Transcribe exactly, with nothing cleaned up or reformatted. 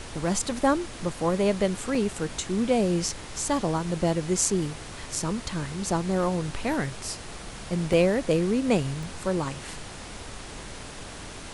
The rest of them, before they have been free for two days, settle on the bed of the sea, sometimes on their own parents, and there they remain for life.